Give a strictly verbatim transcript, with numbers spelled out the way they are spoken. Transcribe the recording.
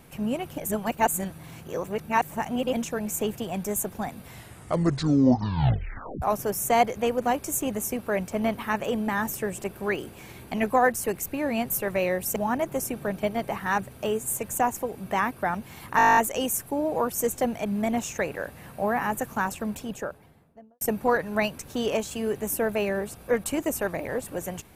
Communication with us and ensuring safety and discipline. A majority also said they would like to see the superintendent have a master's degree. In regards to experience, surveyors wanted the superintendent to have a successful background as a school or system administrator or as a classroom teacher. The most important ranked key issue the surveyors or to the surveyors was in